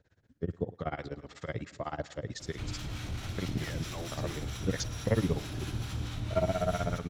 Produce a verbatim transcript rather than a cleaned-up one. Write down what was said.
They've got guys that are thirty-five, thirty-six. I think yeah, no, I mean, that's very old. Um,